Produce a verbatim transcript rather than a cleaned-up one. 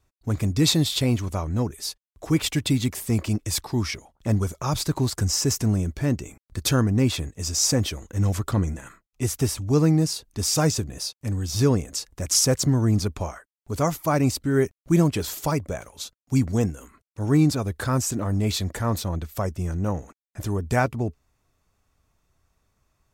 When conditions change without notice, quick strategic thinking is crucial. And with obstacles consistently impending, determination is essential in overcoming them. It's this willingness, decisiveness, and resilience that sets Marines apart. With our fighting spirit, we don't just fight battles, we win them. Marines are the constant our nation counts on to fight the unknown. And through adaptable